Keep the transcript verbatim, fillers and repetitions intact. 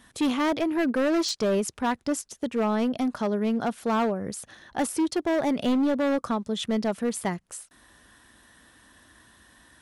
She had in her girlish days practiced the drawing and coloring of flowers, a suitable and amiable accomplishment of her sex.